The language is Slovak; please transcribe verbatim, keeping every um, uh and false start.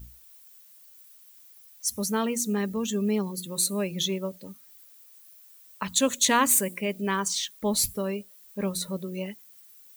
Spoznali sme Božiu milosť vo svojich životoch. A čo v čase, keď náš postoj rozhoduje?